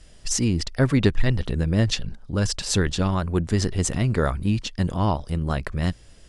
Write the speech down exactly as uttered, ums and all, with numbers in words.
seized every dependent in the mansion, lest Sir John would visit his anger on each and all in like manner.